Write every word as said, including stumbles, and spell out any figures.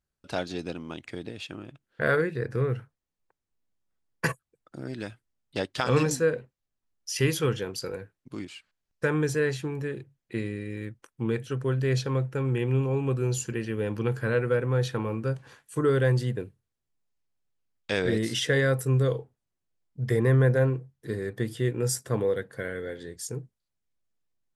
tercih ederim ben köyde yaşamayı. Ha, öyle doğru. Öyle. Ya Ama kendin mesela şeyi soracağım sana. buyur. Sen mesela şimdi e, metropolde yaşamaktan memnun olmadığın sürece ve yani buna karar verme aşamanda full öğrenciydin. Ve Evet. iş hayatında denemeden e, peki nasıl tam olarak karar vereceksin?